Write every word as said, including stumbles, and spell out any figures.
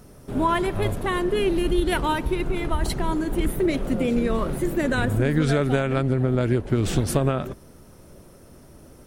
Muhalefet kendi elleriyle A K P'ye başkanlığı teslim etti deniyor. Siz ne dersiniz? Ne güzel değerlendirmeler yapıyorsun. Sana